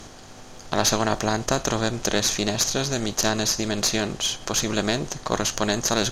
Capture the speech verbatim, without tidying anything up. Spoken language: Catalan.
A la segona planta trobem tres finestres de mitjanes dimensions, possiblement corresponents a les